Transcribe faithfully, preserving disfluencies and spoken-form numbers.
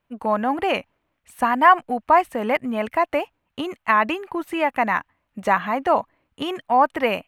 ᱜᱚᱱᱚᱝ ᱨᱮ ᱥᱟᱱᱟᱢ ᱩᱯᱟᱹᱭ ᱥᱮᱞᱮᱫ ᱧᱮᱞ ᱠᱟᱛᱮ ᱤᱧ ᱟᱹᱰᱤᱧ ᱠᱩᱥᱤ ᱟᱠᱟᱱᱟ ᱾ ᱡᱟᱦᱟᱸᱭ ᱫᱚ ᱤᱧ ᱚᱛᱨᱮ